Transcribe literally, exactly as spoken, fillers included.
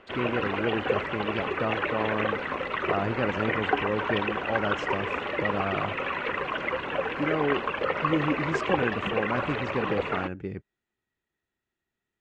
He had a really tough game. He got dunked on. Uh, he got his ankles broken, all that stuff. But, uh, you know, he, he, he's coming into form. I think he's going to be a fine N B A